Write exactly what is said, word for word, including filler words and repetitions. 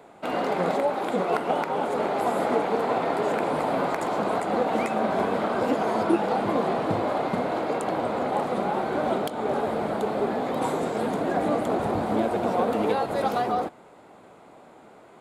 宮崎市から逃げた。